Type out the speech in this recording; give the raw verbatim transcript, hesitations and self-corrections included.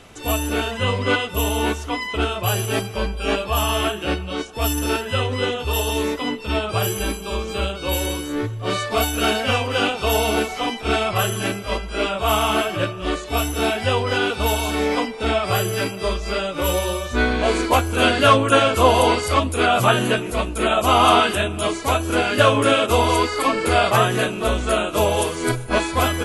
Quatre llauradors com treballen, com treballen, els quatre llauradors com treballen dos a dos. Els quatre llauradors com treballen, com treballen, els quatre llauradors com treballen dos a dos. Els quatre llauradors com treballen, com treballen, els quatre llauradors com treballen dos a dos.